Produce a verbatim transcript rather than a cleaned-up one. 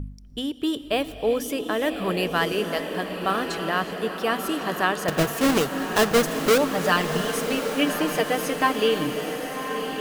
E P F O से अलग होने वाले लगभग पाँच लाख इक्यासी हजार सदस्यों ने अगस्त दो हजार बीस में फिर से सदस्यता ले ली।